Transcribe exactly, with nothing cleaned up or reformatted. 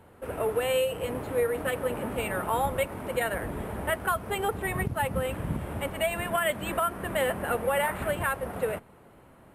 away into a recycling container, all mixed together. That's called single stream recycling, and today we want to debunk the myth of what actually happens to it.